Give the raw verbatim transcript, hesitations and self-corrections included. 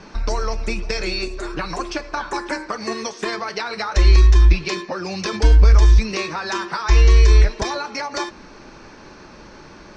Todos los títeres, la noche está pa' que todo el mundo se vaya al garé. D J por un dembow pero sin dejarla caer. Que todas las diablas